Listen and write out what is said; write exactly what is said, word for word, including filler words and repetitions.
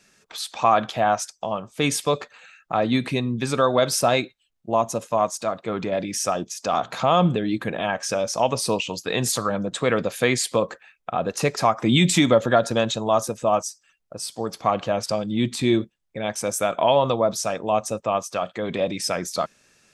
Podcast on Facebook. Uh, you can visit our website, lots of thoughts dot godaddy sites dot com. There you can access all the socials, the Instagram, the Twitter, the Facebook, uh, the TikTok, the YouTube. I forgot to mention Lots of Thoughts, a sports podcast on YouTube. You can access that all on the website, lots of thoughts dot godaddy sites dot com.